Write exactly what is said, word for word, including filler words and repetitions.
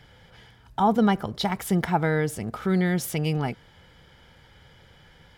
All the Michael Jackson covers and crooners singing like